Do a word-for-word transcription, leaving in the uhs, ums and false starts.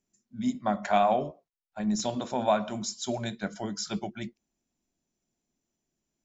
wie Macau eine Sonderverwaltungszone der Volksrepublik.